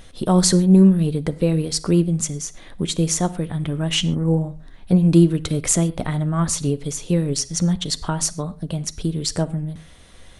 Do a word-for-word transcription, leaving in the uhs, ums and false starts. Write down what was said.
He also enumerated the various grievances which they suffered under Russian rule, and endeavored to excite the animosity of his hearers as much as possible against Peter's government.